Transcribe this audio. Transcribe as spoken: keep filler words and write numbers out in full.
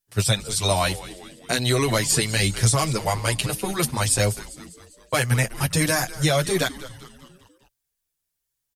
presenters live, and you'll always see me because I'm the one making a fool of myself. Wait a minute, I do that. Yeah, I do that.